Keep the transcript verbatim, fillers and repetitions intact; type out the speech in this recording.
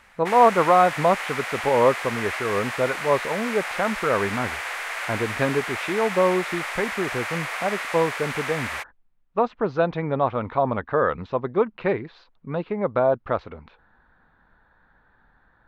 The law derived much of its support from the assurance that it was only a temporary measure, and intended to shield those whose patriotism had exposed them to danger, thus presenting the not uncommon occurrence of a good case making a bad precedent.